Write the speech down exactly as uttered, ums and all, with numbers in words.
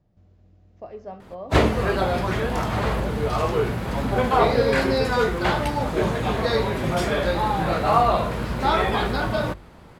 For example,